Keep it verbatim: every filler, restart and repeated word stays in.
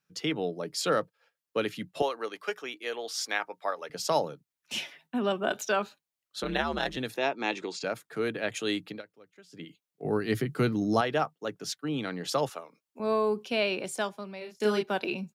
table like syrup. But if you pull it really quickly, it'll snap apart like a solid. I love that stuff. So now imagine if that magical stuff could actually conduct electricity, or if it could light up like the screen on your cell phone. Okay, a cell phone made of silly putty.